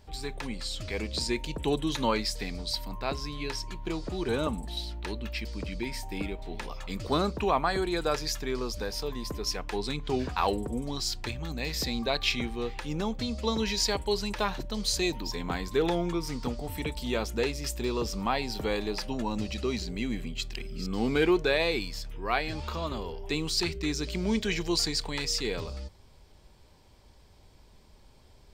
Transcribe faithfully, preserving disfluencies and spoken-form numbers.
dizer com isso? Quero dizer que todos nós temos fantasias e procuramos todo tipo de besteira por lá. Enquanto a maioria das estrelas dessa lista se aposentou, algumas permanecem ainda ativa e não tem planos de se aposentar tão cedo. Sem mais delongas, então confira aqui as dez estrelas mais velhas do ano de dois mil e vinte e três. Número dez. Ryan Connell. Tenho certeza que muitos de vocês conhecem ela.